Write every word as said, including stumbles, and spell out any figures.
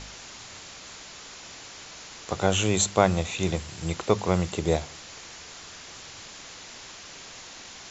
покажи испания фильм никто кроме тебя